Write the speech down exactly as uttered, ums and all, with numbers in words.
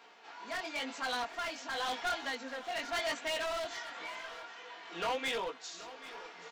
Ja li llença la faixa l'alcalde Josep Félix Ballesteros. nou minuts.